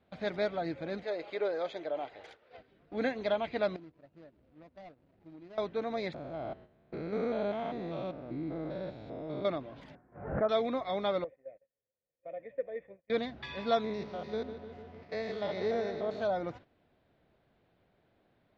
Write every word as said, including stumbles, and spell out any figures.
Hacer ver la diferencia de giro de dos engranajes. Un engranaje en la administración local, comunidad autónoma y estatal. Autónomos, cada uno a una velocidad. Para que este país funcione, es la administración es la que debe de tomarse a la velocidad.